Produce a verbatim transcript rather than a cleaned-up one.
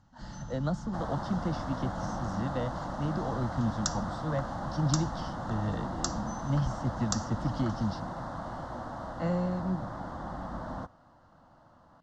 E, nasıl da o kim teşvik etti sizi ve neydi o öykünüzün konusu ve ikincilik e, ne hissettirdi size Türkiye ikinciliği? Ee,